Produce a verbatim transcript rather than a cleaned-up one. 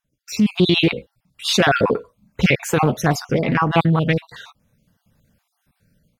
T V show pics that I'm obsessed with it, and I'll then love it.